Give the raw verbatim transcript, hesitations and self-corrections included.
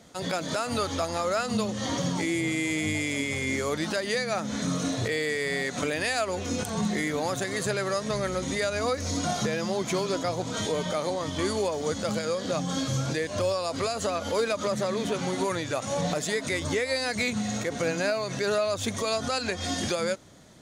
Están cantando, están hablando y ahorita llega, eh, plenéalo y vamos a seguir celebrando en el día de hoy. Tenemos un show de cajos cajo antiguos, vuelta redonda de toda la plaza. Hoy la Plaza Luz es muy bonita, así es que lleguen aquí, que plenéalo empieza a las cinco de la tarde y todavía